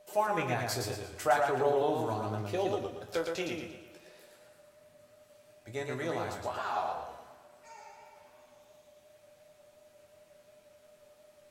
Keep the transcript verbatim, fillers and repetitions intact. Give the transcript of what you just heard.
Farming accident. Tractor rolled over on him and killed him at thirteen. Began to realize, wow,